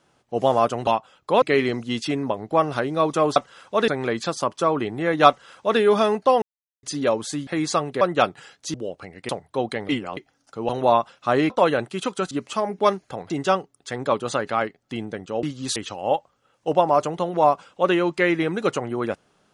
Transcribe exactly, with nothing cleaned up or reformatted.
奧巴馬仲話：嗰紀念二戰盟軍喺歐洲時，我哋勝利七十周年呢一日，我哋要向當自由是犧牲嘅軍人致和平嘅崇高敬意。佢話喺代人結束咗業參軍同戰爭，拯救咗世界，奠定咗意義基礎。奧巴馬總統話：我哋要紀念呢個重要嘅日。